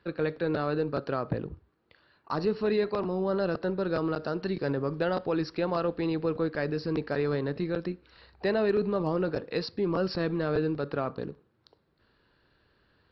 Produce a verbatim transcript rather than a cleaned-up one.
કલેક્ટરને આવેદનપત્ર આપેલું. આજે ફરી એકવાર મહુવાના રતનપર ગામના તાંત્રિક અને બગદાણા પોલીસ કેમ આરોપીની ઉપર કોઈ કાયદેસરની કાર્યવાહી નથી કરતી તેના વિરુદ્ધમાં ભાવનગર એસપી મલ સાહેબને આવેદનપત્ર આપેલું.